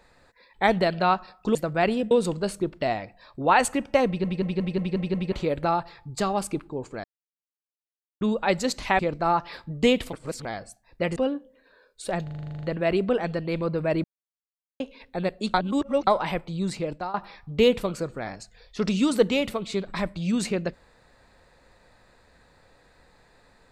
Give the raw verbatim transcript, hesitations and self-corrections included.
and then the close the variables of the script tag. Why script tag? Because because because because because because here the JavaScript code friends. Do I just have here the date for friends? That is simple. So and then variable and the name of the variable, and then equal. Now I have to use here the date function friends. So to use the date function, I have to use here the